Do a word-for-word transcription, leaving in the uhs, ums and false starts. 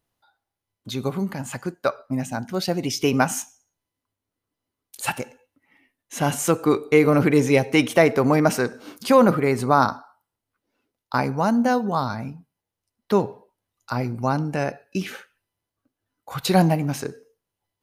じゅうごふんかんサクッと皆さんとおしゃべりしています。さて、早速英語のフレーズやっていきたいと思います。今日のフレーズは I wonder why と I wonder if こちらになります。